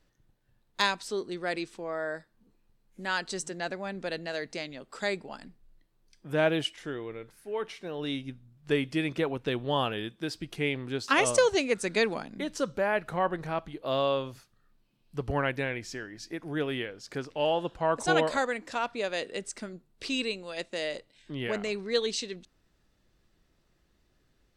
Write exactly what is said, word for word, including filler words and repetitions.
absolutely ready for not just another one, but another Daniel Craig one. That is true. And unfortunately, they didn't get what they wanted. This became just... I a, still think it's a good one. It's a bad carbon copy of the Bourne Identity series. It really is. Because all the parkour... It's not a carbon copy of it. It's competing with it. Yeah. When they really should have...